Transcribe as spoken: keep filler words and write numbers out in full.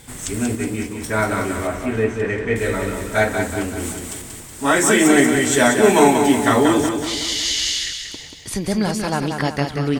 ținând de Mișuceala, lui Vasile, se repede la lăutare de Sfântul. Mai să-i mai și acum un pic, auzi? Suntem la sala mică a Teatrului